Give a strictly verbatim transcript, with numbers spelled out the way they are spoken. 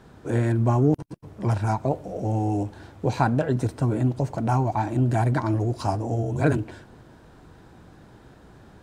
baabuur la raaco oo waxaa dhici jirtaba in qofka dhaawaca in gaari gacan lagu qaado oo gaarigan